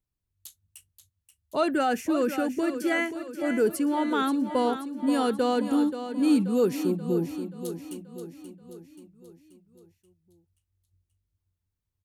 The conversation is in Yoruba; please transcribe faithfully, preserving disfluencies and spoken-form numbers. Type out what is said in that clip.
Odò Ọ̀ṣun Òṣogbo jẹ́ odò tí wọ́n máa ń bọ ní ọdọọdún ní ìlú Òṣogbo.